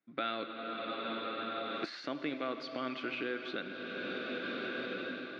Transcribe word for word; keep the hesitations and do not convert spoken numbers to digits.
about something about sponsorships and